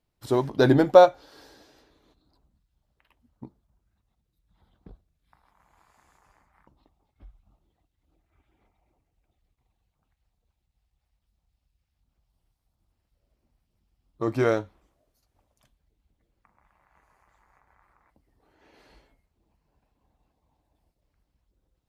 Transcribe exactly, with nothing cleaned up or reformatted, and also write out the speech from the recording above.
Vous n'allez même pas... Ok, ouais.